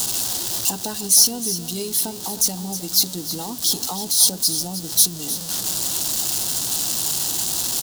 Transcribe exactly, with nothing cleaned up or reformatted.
Apparition d'une vieille femme entièrement vêtue de blanc qui entre soi-disant le tunnel.